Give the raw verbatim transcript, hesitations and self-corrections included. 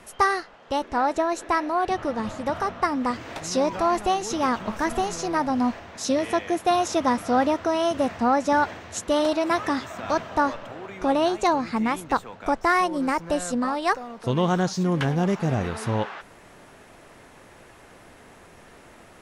スターで登場した能力がひどかったんだ。周東選手や岡選手などの俊足選手が総力 A で登場している中、おっと、これ以上話すと答えになってしまうよ。その話の流れから予想。